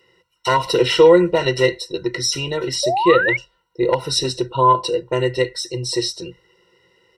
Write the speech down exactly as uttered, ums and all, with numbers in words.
After assuring Benedict that the casino is secure, the officers depart at Benedict's insistence.